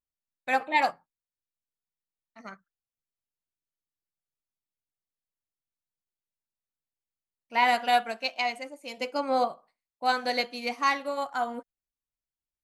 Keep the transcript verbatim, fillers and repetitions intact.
Pero claro ajá. Claro, claro, pero que a veces se siente como cuando le pides algo a un